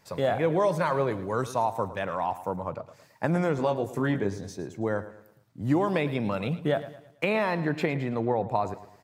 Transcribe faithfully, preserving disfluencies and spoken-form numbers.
something. Yeah. The world's not really worse off or better off from a hotel. And then there's level three businesses where you're making money yeah. and you're changing the world positive.